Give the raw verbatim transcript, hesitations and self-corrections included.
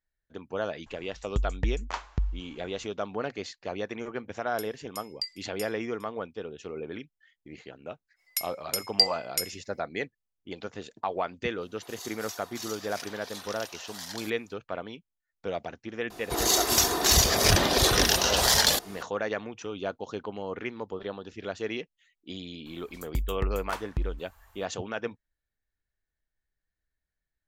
temporada y que había estado tan bien y había sido tan buena que, es, que había tenido que empezar a leerse el manga. Y se había leído el manga entero de Solo Leveling. Y dije, anda, a, a ver cómo va, a ver si está tan bien. Y entonces aguanté los dos, tres primeros capítulos de la primera temporada, que son muy lentos para mí, pero a partir del tercer capítulo mejora ya mucho, ya coge como ritmo, podríamos decir, la serie, y, y me vi todo lo demás del tirón ya. Y la segunda temporada